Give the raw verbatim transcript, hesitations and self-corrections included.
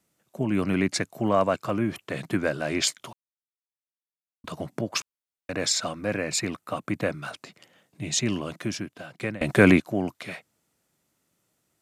Kuljun ylitse kulaa vaikka lyhteen tyvellä istua. Mutta kun puks edessä on meren silkkaa pitemmälti, niin silloin kysytään, kenen köli kulkee.